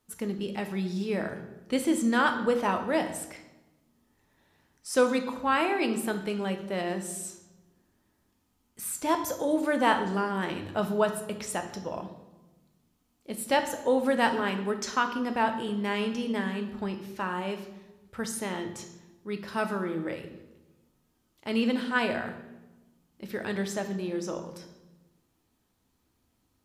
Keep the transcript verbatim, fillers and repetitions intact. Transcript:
It's going to be every year. This is not without risk. So requiring something like this steps over that line of what's acceptable. It steps over that line. We're talking about a ninety-nine point five percent recovery rate, and even higher if you're under seventy years old.